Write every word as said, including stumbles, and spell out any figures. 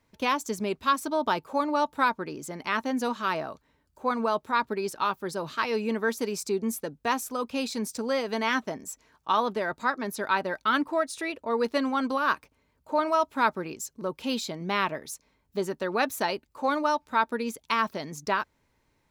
The podcast is made possible by Cornwell Properties in Athens, Ohio. Cornwell Properties offers Ohio University students the best locations to live in Athens. All of their apartments are either on Court Street or within one block. Cornwell Properties. Location matters. Visit their website, cornwell properties athens dot com.